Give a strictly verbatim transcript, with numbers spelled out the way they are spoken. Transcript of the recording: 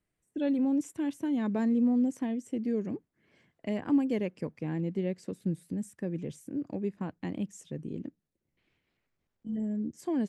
Ekstra limon istersen ya ben limonla servis ediyorum. Eee, ama gerek yok yani direkt sosun üstüne sıkabilirsin. O bir fa yani ekstra diyelim. Emm, sonrasında